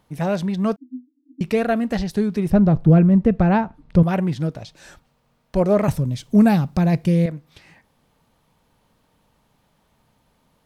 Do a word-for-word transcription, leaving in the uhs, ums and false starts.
y dadas mis notas y qué herramientas estoy utilizando actualmente para tomar mis notas. Por dos razones. Una, para que